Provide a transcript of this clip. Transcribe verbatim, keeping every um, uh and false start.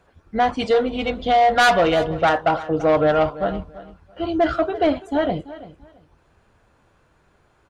نتیجه میگیریم که نباید اون بدبخت رو زابراه کنیم، بریم بخوابیم بهتره.